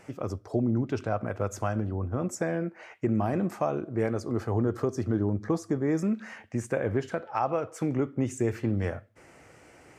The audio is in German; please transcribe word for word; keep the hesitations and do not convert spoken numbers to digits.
Also pro Minute sterben etwa zwei Millionen Hirnzellen. In meinem Fall wären das ungefähr hundertvierzig Millionen plus gewesen, die es da erwischt hat, aber zum Glück nicht sehr viel mehr.